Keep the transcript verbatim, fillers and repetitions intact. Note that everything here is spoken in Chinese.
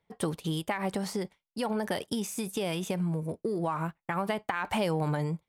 主题大概就是用那个异世界的一些魔物啊，然后再搭配我们